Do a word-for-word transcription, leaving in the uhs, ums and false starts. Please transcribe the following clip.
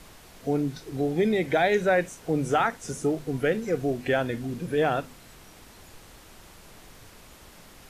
Und worin ihr geil seid und sagt es so, und wenn ihr wo gerne gut wärt,